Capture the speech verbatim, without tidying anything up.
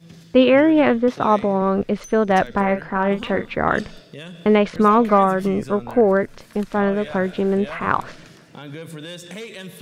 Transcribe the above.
The area of this oblong is filled up by a crowded churchyard and a small garden or court in front of the clergyman's house. I'm good for this. Hey, and